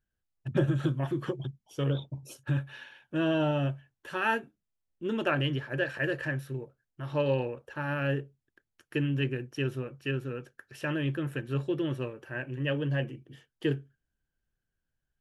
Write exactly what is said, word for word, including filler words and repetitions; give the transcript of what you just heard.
芒果说了，呃，他那么大年纪还在还在看书，然后他跟这个就是说就是说相当于跟粉丝互动的时候，他人家问他你就